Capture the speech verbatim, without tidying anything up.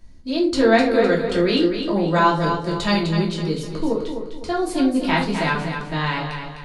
The interrogatory, or rather the tone in which it is put, tells him the cat is out of the bag.